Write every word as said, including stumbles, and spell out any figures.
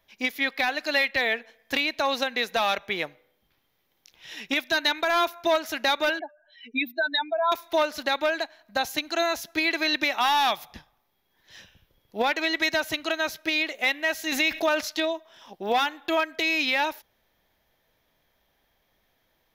if you calculated three thousand is the R P M. If the number of poles doubled, if the number of poles doubled, the synchronous speed will be halved. What will be the synchronous speed? N S is equals to one twenty F